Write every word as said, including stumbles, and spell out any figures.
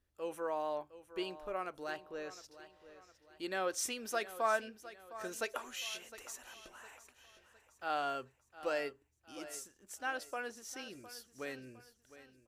overall, overall being put on a blacklist. On a blacklist. You know, it seems like you know, fun because like it's like, oh shit, they said I'm black. Uh, but it's it's not as fun as it seems when